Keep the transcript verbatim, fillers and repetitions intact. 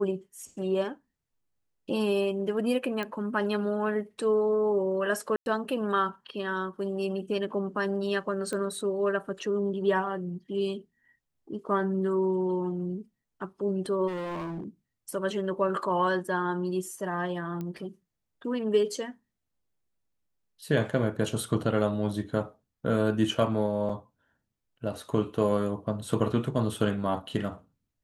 pulizie e devo dire che mi accompagna molto, l'ascolto anche in macchina, quindi mi tiene compagnia quando sono sola, faccio lunghi viaggi, e quando mh, appunto sto facendo qualcosa, mi distrae anche. Tu invece? Sì, anche a me piace ascoltare la musica. Eh, diciamo, l'ascolto quando- soprattutto quando sono in macchina.